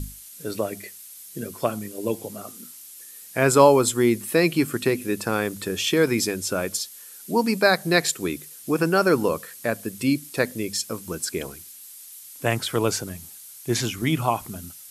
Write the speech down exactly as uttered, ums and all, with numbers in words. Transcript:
is like, you know, climbing a local mountain. As always, Reed, thank you for taking the time to share these insights. We'll be back next week with another look at the deep techniques of blitzscaling. Thanks for listening. This is Reed Hoffman,